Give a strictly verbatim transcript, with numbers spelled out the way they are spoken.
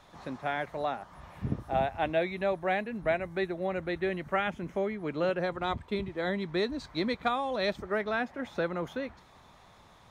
its entire life. Uh, I know you know Brandon. Brandon will be the one to be doing your pricing for you. We'd love to have an opportunity to earn your business. Give me a call. Ask for Greg Laster, seven oh six,